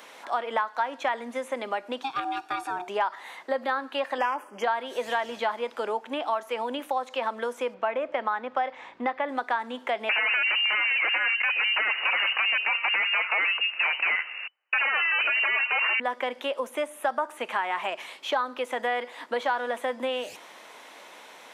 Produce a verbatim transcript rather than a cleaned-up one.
और इलाकाई चैलेंजेस से निपटने की अहमियत पर जोर दिया। लेबनान के खिलाफ जारी इजरायली जाहिरियत को रोकने और सेहूनी फौज के हमलों से बड़े पैमाने पर नकल मकानी करने हमला करके उसे सबक सिखाया है। शाम के सदर बशार अल असद ने